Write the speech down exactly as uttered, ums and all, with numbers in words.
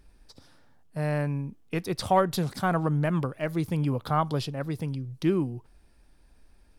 And it, it's hard to kind of remember everything you accomplish and everything you do